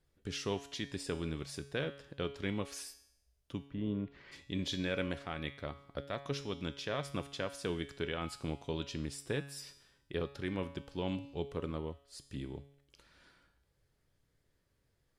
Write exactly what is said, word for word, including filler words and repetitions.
пішов вчитися в університет і отримав ступінь інженера-механіка, а також водночас навчався у Вікторіанському коледжі мистецтв і отримав диплом оперного співу.